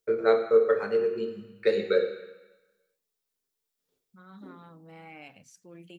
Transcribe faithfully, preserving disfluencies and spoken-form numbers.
आप पढ़ाने लगी हैं कहीं पर? हाँ, हाँ, मैं स्कूल टी